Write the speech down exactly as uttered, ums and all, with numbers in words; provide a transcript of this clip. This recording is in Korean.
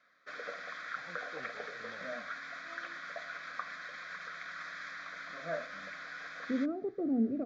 요즘 한국 돈은 일억